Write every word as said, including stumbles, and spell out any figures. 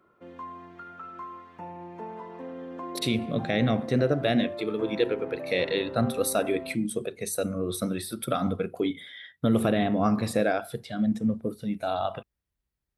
Sì, okay, no, ti è andata bene, ti volevo dire proprio perché, ehm, tanto lo stadio è chiuso perché stanno lo stanno ristrutturando, per cui non lo faremo, anche se era effettivamente un'opportunità per